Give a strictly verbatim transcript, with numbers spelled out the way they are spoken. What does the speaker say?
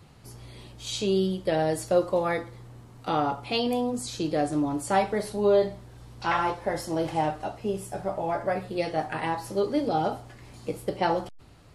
She does folk art uh, paintings. She does them on cypress wood. I personally have a piece of her art right here that I absolutely love. It's the Pelican.